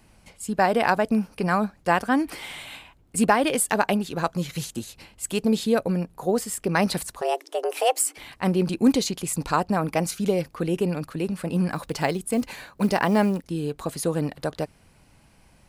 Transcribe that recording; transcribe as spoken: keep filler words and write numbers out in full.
Sie beide arbeiten genau daran. Sie beide ist aber eigentlich überhaupt nicht richtig. Es geht nämlich hier um ein großes Gemeinschaftsprojekt gegen Krebs, an dem die unterschiedlichsten Partner und ganz viele Kolleginnen und Kollegen von Ihnen auch beteiligt sind. Unter anderem die Professorin Doktor